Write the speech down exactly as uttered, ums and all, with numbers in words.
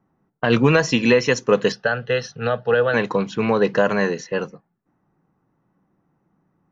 Algunas iglesias protestantes no aprueban el consumo de carne de cerdo.